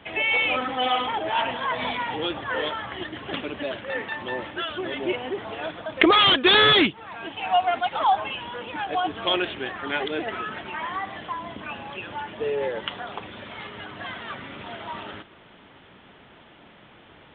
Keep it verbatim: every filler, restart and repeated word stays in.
Come on, D! He came over, I'm like, oh, that's his punishment for not listening. There.